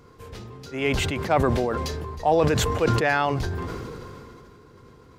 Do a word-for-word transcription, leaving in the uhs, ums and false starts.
The H D cover board, all of it's put down